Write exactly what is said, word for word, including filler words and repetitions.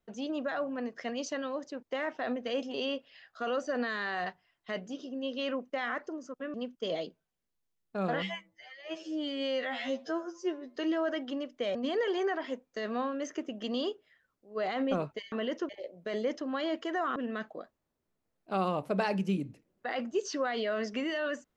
اديني بقى وما نتخانقش انا واختي وبتاع. فقامت قالت لي ايه، خلاص انا هديكي جنيه غيره وبتاع. قعدت مصممه الجنيه بتاعي. اه. راحت قالت لي، راحت اختي بتقول لي هو ده الجنيه بتاعي. من هنا لهنا راحت ماما مسكت الجنيه وقامت اه. عملته، بلته ميه كده وعمل المكوى. اه فبقى جديد. بقى جديد شويه، هو مش جديد قوي بس